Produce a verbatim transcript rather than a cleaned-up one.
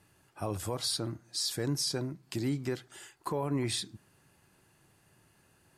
Halvorsen, Svendsen, Krieger, Cornelius